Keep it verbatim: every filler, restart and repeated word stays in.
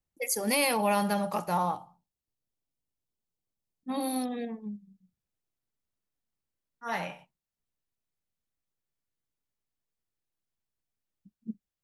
ですよね、オランダの方。うーん。はい。